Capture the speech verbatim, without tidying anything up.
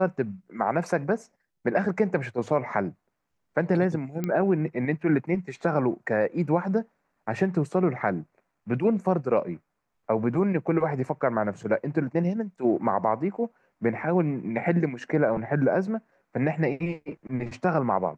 تب- مع نفسك بس، من الاخر كده انت مش هتوصل لحل. فانت لازم، مهم قوي ان ان انتوا الاثنين تشتغلوا كايد واحده عشان توصلوا لحل، بدون فرض راي او بدون ان كل واحد يفكر مع نفسه. لا، انتوا الاثنين هنا انتوا مع بعضيكوا بنحاول نحل مشكله او نحل ازمه، فان احنا ايه، نشتغل مع بعض.